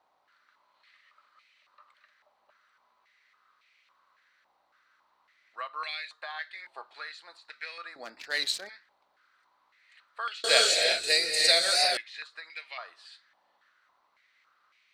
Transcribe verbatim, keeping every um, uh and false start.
Rubberized backing for placement stability when tracing. First step, maintain center of existing device.